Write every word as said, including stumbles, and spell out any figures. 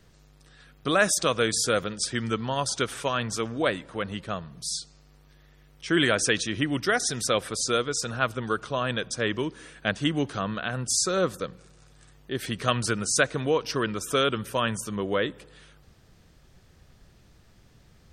Blessed are those servants whom the master finds awake when he comes. Truly I say to you, he will dress himself for service and have them recline at table, and he will come and serve them. If he comes in the second watch or in the third and finds them awake,